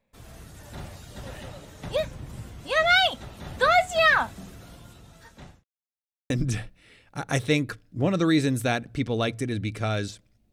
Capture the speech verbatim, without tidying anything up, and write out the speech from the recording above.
や、やばい！どうしよう! And I think one of the reasons that people liked it is because